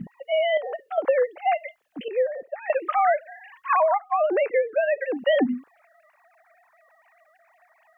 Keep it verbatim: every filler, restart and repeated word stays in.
And another text here inside of ours. Our automaker's gonna do this.